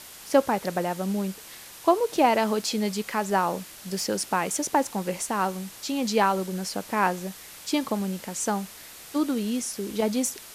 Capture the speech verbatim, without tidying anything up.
Seu pai trabalhava muito? Como que era a rotina de casal dos seus pais? Seus pais conversavam? Tinha diálogo na sua casa? Tinha comunicação? Tudo isso já diz